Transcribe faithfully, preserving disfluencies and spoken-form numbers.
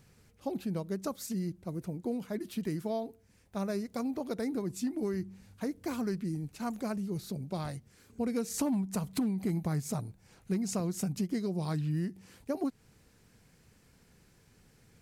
康泉堂嘅執事同埋同工喺呢處地方，但係更多嘅弟兄同埋姊妹喺家裏邊參加呢個崇拜，我哋嘅心集中敬拜神，領受神自己嘅話語。有冇